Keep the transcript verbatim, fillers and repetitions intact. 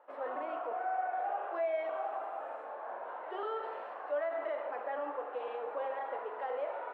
Al médico. Pues todos ahora se faltaron porque fueron las cervicales.